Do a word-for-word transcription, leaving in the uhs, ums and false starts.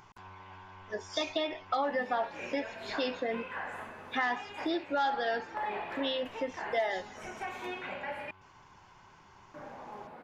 The second oldest of six children, has two brothers and three sisters.